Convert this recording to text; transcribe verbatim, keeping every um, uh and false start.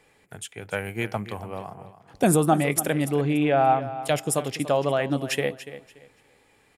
Značky, tak je tam toho veľa. Ten zoznam je extrémne dlhý a ťažko sa to číta, oveľa jednoduchšie.